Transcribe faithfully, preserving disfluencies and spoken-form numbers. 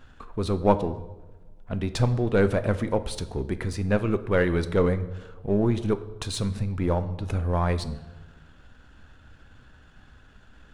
was a waddle, and he tumbled over every obstacle because he never looked where he was going, always looked to something beyond the horizon.